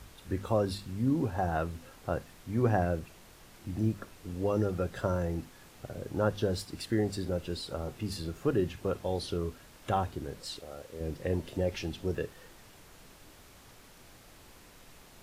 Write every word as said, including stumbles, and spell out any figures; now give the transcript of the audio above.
because you have uh, you have unique, one-of-a-kind, uh, not just experiences, not just uh, pieces of footage, but also documents uh, and, and connections with it.